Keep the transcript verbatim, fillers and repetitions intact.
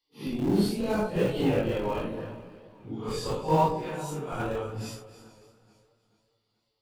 di musica per chi ne abbia voglia. In questo podcast parlerò di